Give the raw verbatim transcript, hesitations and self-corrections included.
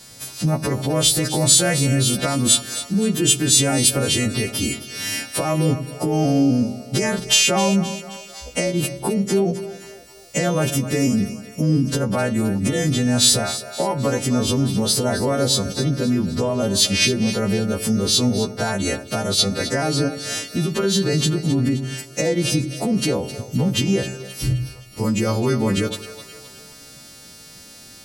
uma proposta e conseguem resultados muito especiais para a gente aqui. Falo com Gertrude Erik Kunkel, ela que tem um trabalho grande nessa obra que nós vamos mostrar agora. São trinta mil dólares que chegam através da Fundação Rotária para a Santa Casa e do presidente do clube, Erik Kunkel. Bom dia. Bom dia, Rui. Bom dia.